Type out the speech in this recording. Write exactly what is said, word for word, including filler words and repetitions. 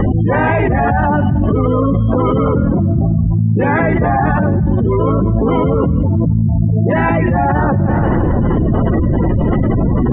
Yeah, yeah. Ooh, ooh. Yeah, yeah. Ooh, ooh. Yeah, yeah.